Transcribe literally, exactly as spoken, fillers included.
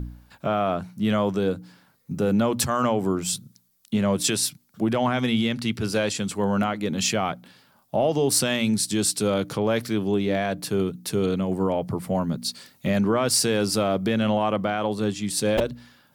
Uh, you know, the the no turnovers, you know, it's just we don't have any empty possessions where we're not getting a shot. All those things just uh, collectively add to, to an overall performance. And Russ has uh, been in a lot of battles, as you said.